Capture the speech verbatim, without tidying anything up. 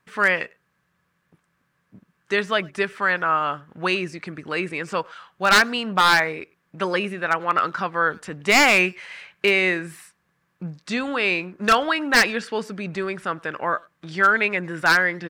different, there's like different uh, ways you can be lazy. And so what I mean by the lazy that I want to uncover today is doing, knowing that you're supposed to be doing something or yearning and desiring to